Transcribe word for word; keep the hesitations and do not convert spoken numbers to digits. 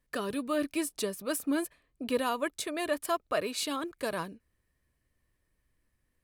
کارٕبار کس جذبس منٛز گراوٹ چھ مےٚ رژھاہ پریشان کران۔